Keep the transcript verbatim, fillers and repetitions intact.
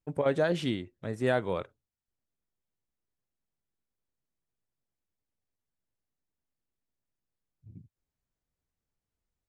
Não pode agir, mas e agora?